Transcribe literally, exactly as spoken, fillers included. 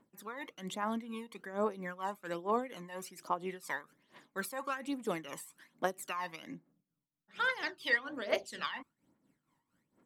God's Word and challenging you to grow in your love for the Lord and those He's called you to serve. We're so glad you've joined us. Let's dive in. Hi, I'm Carolyn Rich, and I'm